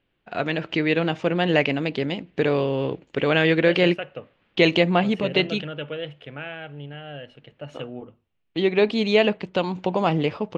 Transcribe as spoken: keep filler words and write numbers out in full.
A menos que hubiera una forma en la que no me queme, pero, pero bueno, yo creo que Eso, el, exacto. que el que es más Considerando que hipotético, no te puedes quemar ni nada de eso, que estás seguro. yo creo que iría a los que están un poco más lejos,